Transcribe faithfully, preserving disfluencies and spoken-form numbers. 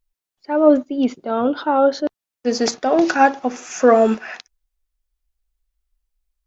Some of these townhouses use a stone cut off from